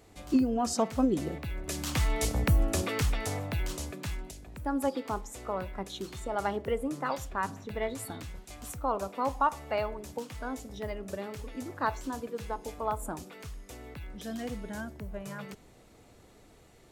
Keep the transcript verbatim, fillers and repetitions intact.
e uma só família. Estamos aqui com a psicóloga Catiúcia, ela vai representar os CAPS de Brejo Santo. Psicóloga, qual o papel, a importância do Janeiro Branco e do CAPS na vida da população? O Janeiro Branco vem a